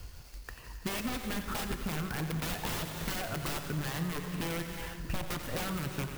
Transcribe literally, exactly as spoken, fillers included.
David confronted him, and the boy asked her about the man who cured people's illnesses